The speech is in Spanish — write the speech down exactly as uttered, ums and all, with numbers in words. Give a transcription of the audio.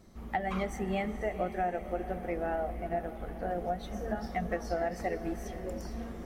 Al año siguiente, otro aeropuerto privado, el Aeropuerto de Washington, empezó a dar servicio.